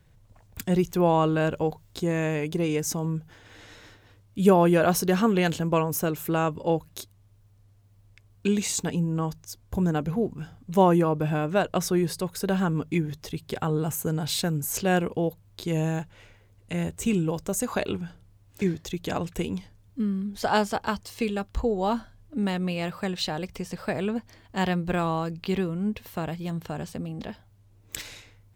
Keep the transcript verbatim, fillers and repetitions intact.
ritualer och eh, grejer som jag gör. Alltså det handlar egentligen bara om self-love och lyssna inåt på mina behov. Vad jag behöver. Alltså just också det här med att uttrycka alla sina känslor och eh, eh, tillåta sig själv. Uttrycka allting. Mm, så alltså att fylla på med mer självkärlek till sig själv är en bra grund för att jämföra sig mindre.